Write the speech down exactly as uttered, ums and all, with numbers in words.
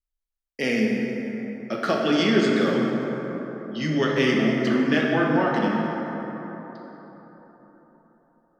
And a couple of years ago, you were able, through network marketing,